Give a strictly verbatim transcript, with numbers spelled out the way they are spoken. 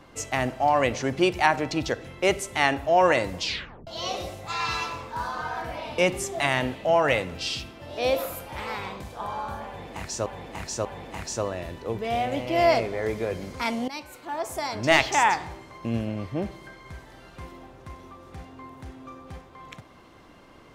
It's an orange. Repeat after teacher. It's an orange. It's an orange. It's an orange. Excellent, excellent, excellent. Okay. Very good. Very good. And next person. Next. Teacher. Mm-hmm.